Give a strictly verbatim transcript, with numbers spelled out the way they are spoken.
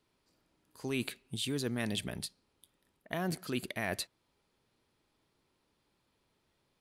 Click User Management and click Add.